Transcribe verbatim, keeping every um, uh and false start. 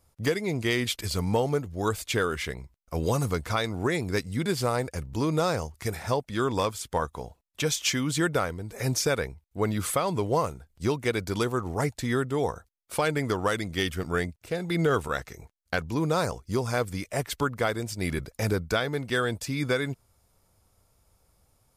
Getting engaged is a moment worth cherishing. A one-of-a-kind ring that you design at Blue Nile can help your love sparkle. Just choose your diamond and setting. When you've found the one, you'll get it delivered right to your door. Finding the right engagement ring can be nerve-wracking. At Blue Nile, you'll have the expert guidance needed and a diamond guarantee that in